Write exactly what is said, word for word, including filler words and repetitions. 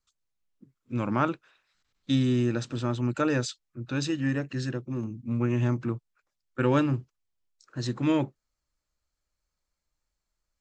normal y las personas son muy cálidas. Entonces sí, yo diría que ese sería como un, un buen ejemplo. Pero bueno, así como